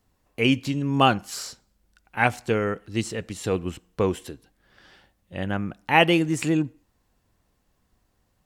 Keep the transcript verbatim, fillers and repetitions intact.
eighteen months after this episode was posted. And I'm adding this little